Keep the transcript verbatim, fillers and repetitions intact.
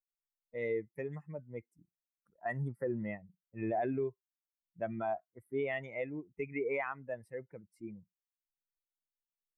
آه، فيلم احمد مكي. انهي فيلم يعني اللي قال له لما في يعني قالوا تجري ايه عمدا شارب كابتشينو؟